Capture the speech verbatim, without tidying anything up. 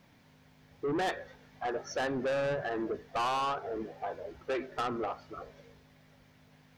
We met Alexander and the bar and had a great time last night.